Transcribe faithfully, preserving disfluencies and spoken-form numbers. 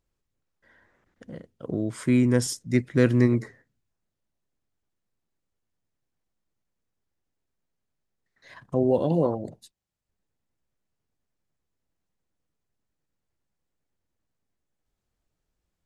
وفي ناس ديب ليرنينج. هو اه